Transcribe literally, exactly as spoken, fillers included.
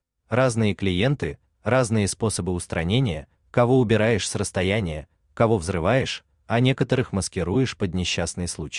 Разные клиенты, разные способы устранения, кого убираешь с расстояния, кого взрываешь, а некоторых маскируешь под несчастный случай.